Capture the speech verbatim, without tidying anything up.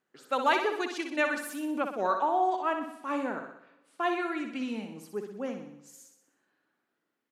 the like of which you've never seen before, all on fire, fiery beings with wings.